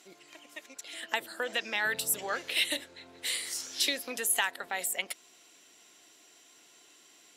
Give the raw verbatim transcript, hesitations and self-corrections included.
I've heard that marriages work. Choosing to sacrifice and